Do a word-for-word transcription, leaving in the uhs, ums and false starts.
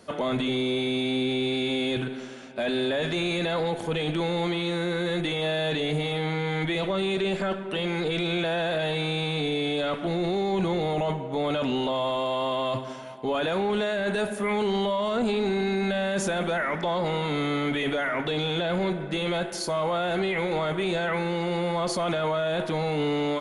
قدير الذين أخرجوا من ديارهم بغير حق إلا أن يقولوا ربنا الله ولولا دفع الله الناس بعضهم ببعض لهدمت صوامع وبيع وصلوات